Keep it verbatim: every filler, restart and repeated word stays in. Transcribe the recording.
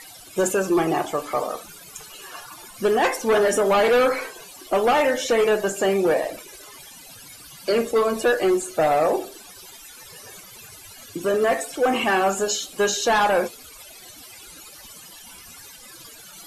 This is my natural color. The next one is a lighter, a lighter shade of the same wig. Influencer Inspo. The next one has the, sh the shadow.